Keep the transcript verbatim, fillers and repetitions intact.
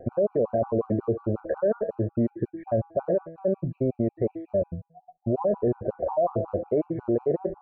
Another application occurs due to transthyretin gene mutation. What is the cause of age-related